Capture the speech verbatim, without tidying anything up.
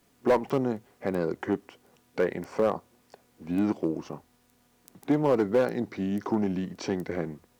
Blomsterne, han havde købt dagen før, hvide roser. Det måtte hver en pige kunne lide, tænkte han.